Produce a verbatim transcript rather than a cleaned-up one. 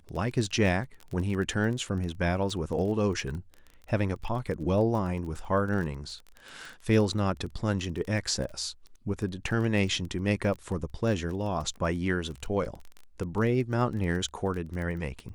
like as Jack when he returns from his battles with old Ocean, having a pocket well lined with hard earnings, fails not to plunge into excess, with the determination to make up for the pleasure lost by years of toil. The brave mountaineers courted merrymaking.